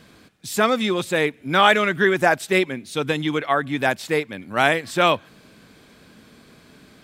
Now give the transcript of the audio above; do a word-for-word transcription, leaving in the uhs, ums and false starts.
Some of you will say, no, I don't agree with that statement. So then you would argue that statement, right? So